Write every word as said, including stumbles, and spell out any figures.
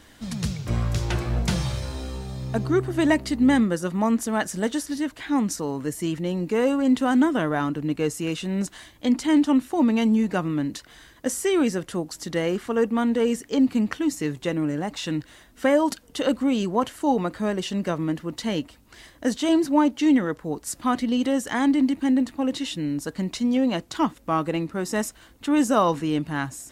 A group of elected members of Montserrat's Legislative Council this evening go into another round of negotiations intent on forming a new government. A series of talks today followed Monday's inconclusive general election, failed to agree what form a coalition government would take. As James White Junior reports, party leaders and independent politicians are continuing a tough bargaining process to resolve the impasse.